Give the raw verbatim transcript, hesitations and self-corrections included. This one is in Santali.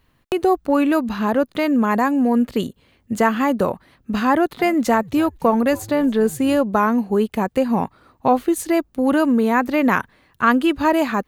ᱩᱱᱤ ᱫᱚ ᱯᱳᱭᱞᱳ ᱵᱷᱟᱨᱚᱛ ᱨᱮᱱ ᱢᱟᱨᱟᱝ ᱢᱚᱱᱛᱨᱤ ᱡᱟᱦᱟᱸᱭ ᱫᱚ ᱵᱷᱟᱨᱚᱛ ᱨᱮᱱ ᱡᱟᱹᱛᱤᱭᱚ ᱠᱚᱝᱜᱨᱮᱥ ᱨᱮᱱ ᱨᱟᱹᱥᱤᱭᱟᱹ ᱵᱟᱝ ᱦᱩᱭ ᱠᱟᱛᱮ ᱦᱚᱸ ᱟᱹᱯᱷᱤᱥ ᱨᱮ ᱯᱩᱨᱟᱹ ᱢᱮᱭᱟᱫ ᱨᱮᱱᱟᱜ ᱟᱸᱜᱤᱵᱷᱟᱨ ᱮ ᱦᱟᱛᱟᱣ